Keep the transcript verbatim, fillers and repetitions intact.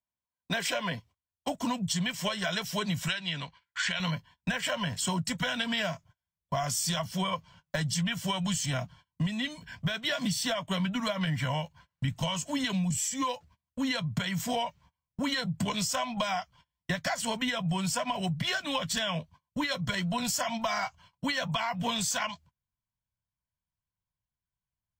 na hwe me okunu jimifo yalefo ni frani no hwe no me na hwe me so tipe na me a kwasiafo ajimifo abusua minim baby a mehia akwa meduru amenhwe ho because uye musuo uye baifo uye bonsamba yakase obi ye bonsama obi ani wo chen uye bai bonsamba uye ba bonsam